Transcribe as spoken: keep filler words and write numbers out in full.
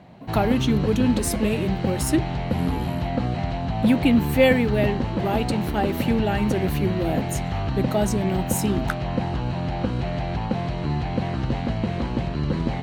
Courage you wouldn't display in person. You can very well write in a few lines or a few words because you're not seeing.